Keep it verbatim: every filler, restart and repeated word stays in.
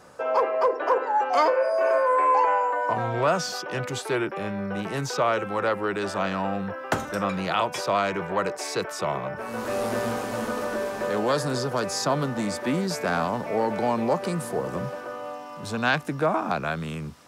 I'm less interested in the inside of whatever it is I own than on the outside of what it sits on. It wasn't as if I'd summoned these bees down or gone looking for them. It was an act of God. I mean,